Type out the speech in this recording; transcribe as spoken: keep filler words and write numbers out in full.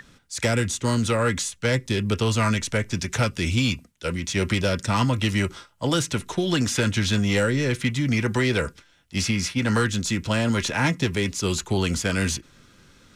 Scattered storms are expected, but those aren't expected to cut the heat. W T O P dot com will give you a list of cooling centers in the area if you do need a breather. D C's heat emergency plan, which activates those cooling centers,